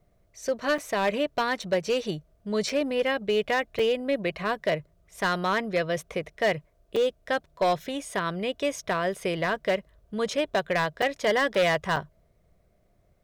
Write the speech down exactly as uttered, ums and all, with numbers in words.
सुबह साढ़े पाँच बजे ही, मुझे मेरा बेटा ट्रेन में बिठाकर, सामान व्यवस्थित कर, एक कप कॉफ़ी सामने के स्टाल से लाकर, मुझे पकड़ाकर चला गया था।